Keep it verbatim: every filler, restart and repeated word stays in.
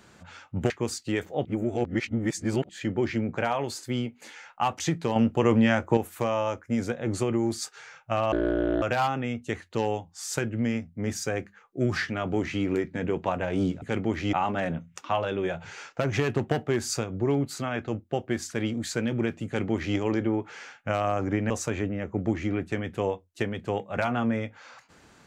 božskosti je v obdivu vyznění Božímu království a přitom, podobně jako v knize Exodus, rány těchto sedmi misek už na boží lid nedopadají. Boží amen. Haleluja. Takže je to popis budoucna, je to popis, který už se nebude týkat božího lidu, kdy nezasažení jako boží lid těmito, těmito ranami.